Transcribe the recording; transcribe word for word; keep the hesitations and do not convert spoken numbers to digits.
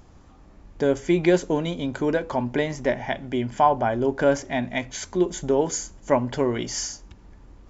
The figures only included complaints that had been filed by locals and excludes those from tourists